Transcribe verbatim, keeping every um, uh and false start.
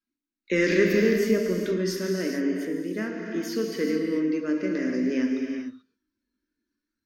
Erreferentzia puntu bezala erabiltzen dira izotz eremu handi baten erdian.